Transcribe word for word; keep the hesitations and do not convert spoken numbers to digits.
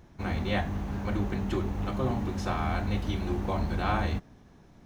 ไหนเนี่ยมาดูเป็นจุดแล้วก็ลองปรึกษาในทีมดูก่อนก็ได้